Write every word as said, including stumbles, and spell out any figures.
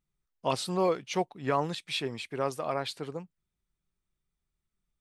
Aslında o çok yanlış bir şeymiş. Biraz da araştırdım.